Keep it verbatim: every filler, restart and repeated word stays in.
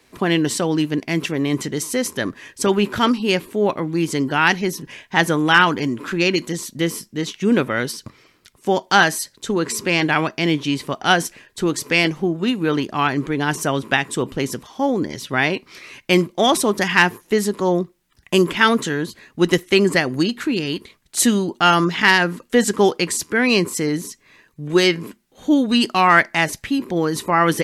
point in the soul even entering into the system. So we come here for a reason. God has has allowed and created this this this universe for us to expand our energies, for us to expand who we really are and bring ourselves back to a place of wholeness, right? And also to have physical encounters with the things that we create, to um, have physical experiences with who we are as people as far as the